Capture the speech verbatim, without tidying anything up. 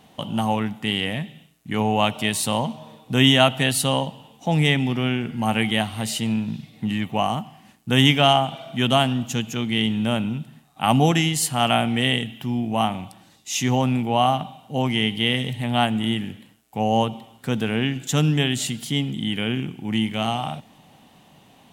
나올 때에 여호와께서 너희 앞에서 홍해 물을 마르게 하신 일과 너희가 요단 저쪽에 있는 아모리 사람의 두 왕 시혼과 옥에게 행한 일, 곧 그들을 전멸시킨 일을 우리가